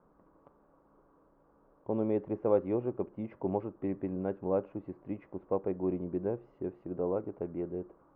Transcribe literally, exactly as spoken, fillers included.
Он умеет рисовать ежика, птичку, может перепеленать младшую сестричку, с папой горе не беда, все всегда ладят, обедает.